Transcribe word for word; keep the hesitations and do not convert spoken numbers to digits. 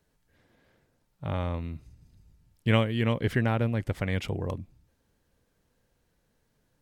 Um, you know, you know, if you're not in like the financial world,